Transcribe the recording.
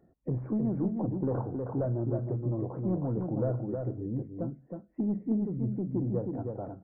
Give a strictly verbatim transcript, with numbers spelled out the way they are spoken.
El sueño es un complejo. La nanotecnología molecular determinista sigue siendo difícil de alcanzar.